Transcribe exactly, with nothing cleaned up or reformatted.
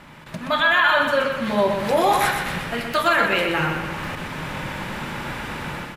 Makaraon mo, buk, ay tukar belang.